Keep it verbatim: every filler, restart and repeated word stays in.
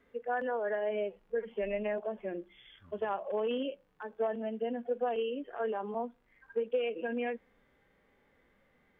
la hora de inversión en educación. O sea, hoy, actualmente en nuestro país, hablamos de que la universidad